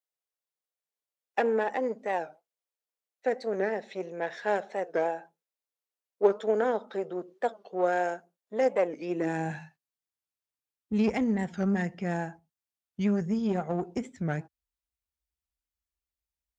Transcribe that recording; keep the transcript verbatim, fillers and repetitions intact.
أما أنت فتنافي المخافة وتناقض التقوى لدى الإله، لأن فمك يذيع إثمك.